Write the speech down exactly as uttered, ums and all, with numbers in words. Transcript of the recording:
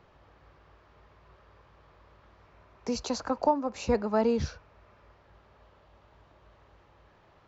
ты сейчас каком вообще говоришь